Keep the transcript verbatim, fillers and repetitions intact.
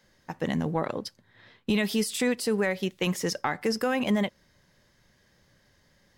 happen in the world. You know, he's true to where he thinks his arc is going, and then it